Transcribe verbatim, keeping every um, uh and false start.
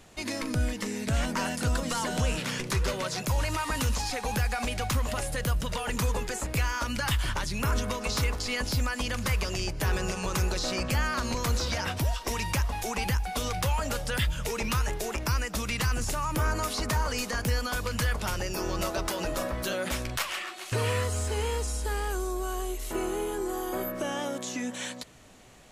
뜨거워진 우리 맘을 눈치채고 가감히도 푸른파스텔 덮어버린 붉은빛의 감다. 아직 마주보기 쉽지 않지만 이런 배경이 있다면 눈무는 것이 가문이야. 우리가 우리라 둘러보인 것들 우리만의 우리 안에 둘이라는 섬 한없이 달리다 드 넓은 들판에 누워 녹아보는 것들. This is how I feel about you.